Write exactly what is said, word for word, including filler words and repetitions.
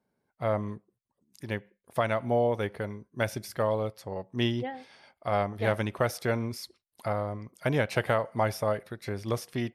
um, you know, find out more, they can message Scarlett or me yeah. um, if yeah. you have any questions. Um, and yeah, check out my site, which is lustfeed